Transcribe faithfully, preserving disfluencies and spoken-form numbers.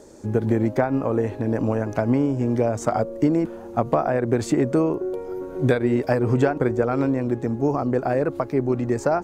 Didirikan oleh nenek moyang kami hingga saat ini, apa air bersih itu dari air hujan. Perjalanan yang ditempuh ambil air pakai bodi desa